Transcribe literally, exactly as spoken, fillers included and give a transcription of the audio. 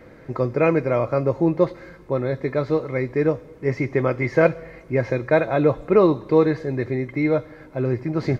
encontrarme trabajando juntos. Bueno, en este caso, reitero, es sistematizar y acercar a los productores, en definitiva, a los distintos